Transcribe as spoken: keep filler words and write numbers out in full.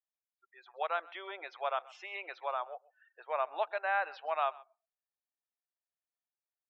Is what I'm doing, is what I'm seeing, is what I'm is what I'm looking at, is what I'm